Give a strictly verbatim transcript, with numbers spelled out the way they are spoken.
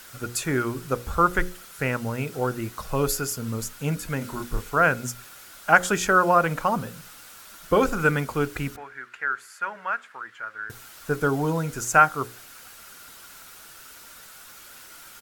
The two, the perfect family or the closest and most intimate group of friends, actually share a lot in common. Both of them include people who care so much for each other that they're willing to sacrifice